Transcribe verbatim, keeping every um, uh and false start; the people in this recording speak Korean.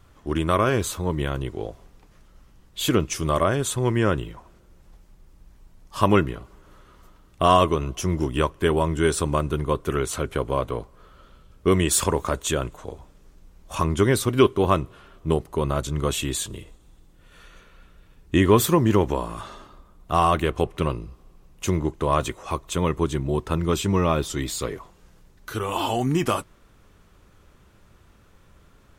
우리나라의 성읍이 아니고 실은 주나라의 성읍이 아니요. 하물며 아악은 중국 역대 왕조에서 만든 것들을 살펴봐도 음이 서로 같지 않고 황정의 소리도 또한 높고 낮은 것이 있으니 이것으로 미뤄봐 아악의 법도는 중국도 아직 확정을 보지 못한 것임을 알 수 있어요. 그러하옵니다.